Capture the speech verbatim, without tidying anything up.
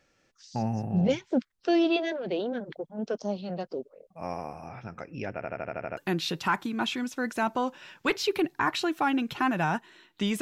全部入りなので、今の子本当大変だと思う。ああ、なんか嫌だ。And shiitake mushrooms, for example, which you can actually find in Canada. These